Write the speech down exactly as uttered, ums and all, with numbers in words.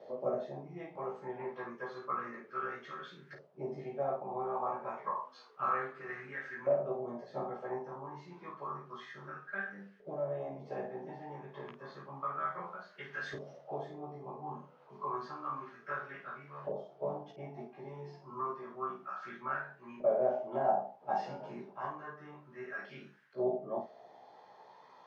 Aparece en guía y por fin la entrevista con la directora de dicho recinto, identificada como Eva Vargas Rojas, a raíz que debía firmar documentación referente al municipio por disposición del alcalde. Una vez en dicha dependencia y al entrevistarse con Vargas Rojas, esta se ofuscó sin motivo alguno y comenzando a manifestarle a viva voz: Concha, ¿qué te crees? No te voy a firmar ni pagar nada, así que ándate de aquí. Tú no